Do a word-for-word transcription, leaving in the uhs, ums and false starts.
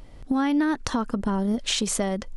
"Why not talk about it?" she said.